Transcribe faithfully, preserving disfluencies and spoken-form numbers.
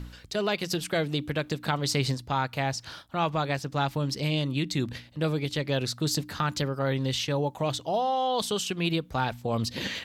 to like and subscribe to the Productive Conversations podcast on all podcasting platforms and YouTube. And don't forget to check out exclusive content regarding this show across all social media platforms.